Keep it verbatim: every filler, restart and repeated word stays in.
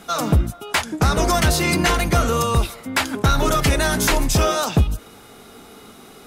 어, 아무거나 신나는 걸로 아무렇게나 춤춰.